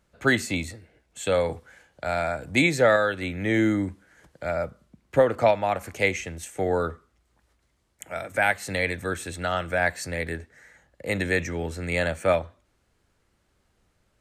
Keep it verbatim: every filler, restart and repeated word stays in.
preseason. So uh, these are the new uh, protocol modifications for uh, vaccinated versus non-vaccinated individuals in the N F L.